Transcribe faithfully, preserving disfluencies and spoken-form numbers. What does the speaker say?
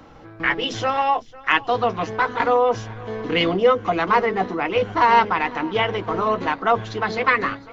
Aviso a todos los pájaros, reunión con la madre naturaleza para cambiar de color la próxima semana.